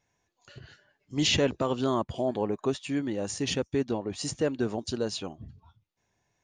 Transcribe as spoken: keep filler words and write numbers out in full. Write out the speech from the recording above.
Michel parvient à prendre le costume et à s'échapper dans le système de ventilation.